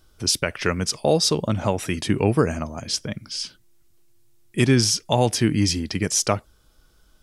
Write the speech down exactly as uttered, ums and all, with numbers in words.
the spectrum, it's also unhealthy to overanalyze things. It is all too easy to get stuck